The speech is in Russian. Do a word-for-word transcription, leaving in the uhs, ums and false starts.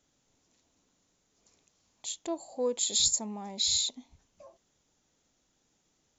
что хочешь сама ищи